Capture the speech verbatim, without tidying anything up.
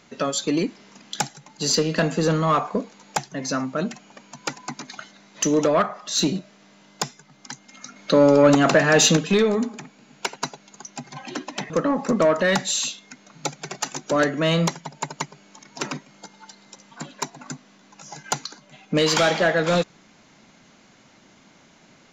देता हूँ उसके लिए, जिससे कि कंफ्यूजन ना हो आपको। एग्जाम्पल टू डॉट सी, तो यहाँ पे hash include input output dot H void main। मैं इस बार क्या करता हूँ,